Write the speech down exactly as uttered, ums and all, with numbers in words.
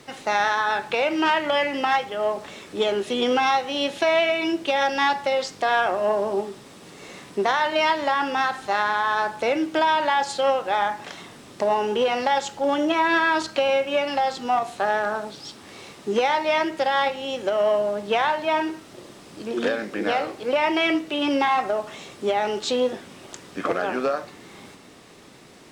Qué malo el mayo, y encima dicen que han atestado. Dale a la maza, templa la soga, pon bien las cuñas, que bien las mozas. Ya le han traído, ya le han, le han empinado, ya, le han empinado y han sido... ¿Y con ayuda?